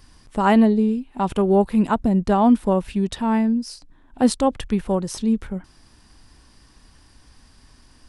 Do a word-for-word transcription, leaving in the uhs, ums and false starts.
Finally, after walking up and down for a few times, I stopped before the sleeper.